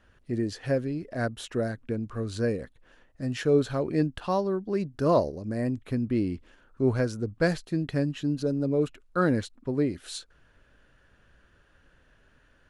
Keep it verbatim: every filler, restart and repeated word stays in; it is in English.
It is heavy, abstract, and prosaic, and shows how intolerably dull a man can be who has the best intentions and the most earnest beliefs.